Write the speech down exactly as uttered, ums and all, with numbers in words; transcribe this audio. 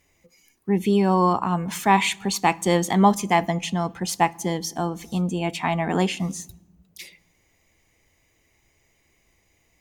reveal um, fresh perspectives and multidimensional perspectives of India-China relations.